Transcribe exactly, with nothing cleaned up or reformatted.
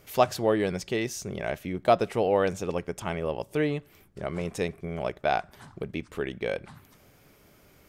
Flex Warrior in this case. You know, if you got the Troll Aura instead of like the tiny level three, you know, main tanking like that would be pretty good.